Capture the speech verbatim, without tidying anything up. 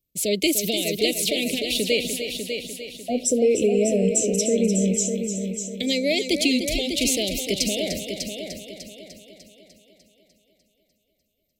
So this so vibe, this let's try and capture this. Absolutely, yeah, it's, it's really nice. And I read that you taught yourself guitar.